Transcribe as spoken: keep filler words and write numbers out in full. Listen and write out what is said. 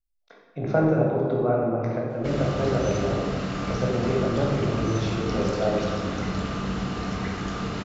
Infante de Portugal maltractament del rei de León, que esdevingué el germà primitiu de Xipre i Java.